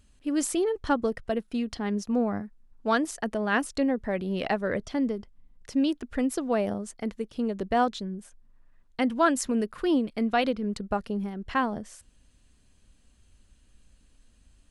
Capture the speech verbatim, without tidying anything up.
He was seen in public but a few times more, once at the last dinner party he ever attended, to meet the Prince of Wales and the King of the Belgians, and once when the Queen invited him to Buckingham Palace.